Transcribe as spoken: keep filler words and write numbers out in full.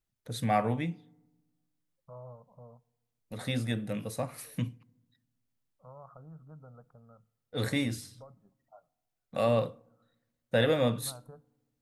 تسمع روبي؟ اه اه رخيص جدا ده، صح؟ اه حديث جدا لكن رخيص. بادجت يعني. اه. تقريبا ما طب بس. سمعت